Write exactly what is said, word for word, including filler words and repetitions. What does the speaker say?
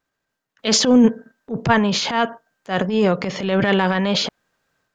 Es un Upanishad tardío que celebra la Ganesha.